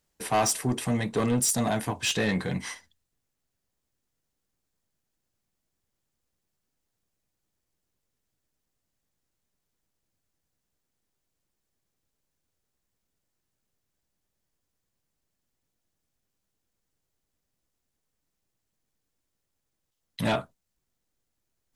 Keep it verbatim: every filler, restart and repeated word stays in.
Fastfood von McDonald's dann einfach bestellen können. Ja,